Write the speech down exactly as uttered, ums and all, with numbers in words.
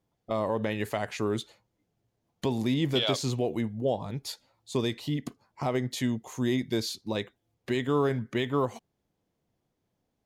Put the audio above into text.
uh, or manufacturers believe that yeah. this is what we want, so they keep having to create this like bigger and bigger